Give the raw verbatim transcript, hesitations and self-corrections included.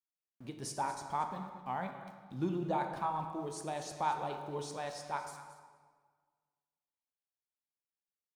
Get the stocks popping, all right? Lulu.com forward slash spotlight forward slash stocks